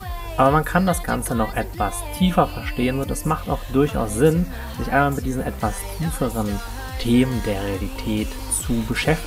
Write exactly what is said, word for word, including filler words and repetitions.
Aber man kann das Ganze noch etwas tiefer verstehen und es macht auch durchaus Sinn, sich einmal mit diesen etwas tieferen Themen der Realität zu beschäftigen.